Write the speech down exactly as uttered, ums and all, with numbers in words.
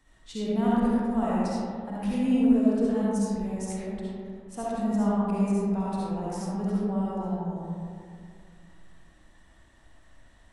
She had now become quiet, and clinging with her little hands to Pierre's coat, sat on his arm gazing about her like some little wild animal.